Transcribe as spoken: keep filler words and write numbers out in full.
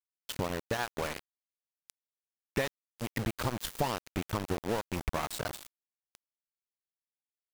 run it that way, then it becomes fun, it becomes a working process.